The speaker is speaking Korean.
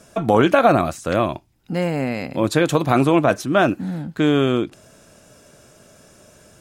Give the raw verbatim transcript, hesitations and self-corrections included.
멀다가 나왔어요. 네. 어, 제가 저도 방송을 봤지만 음. 그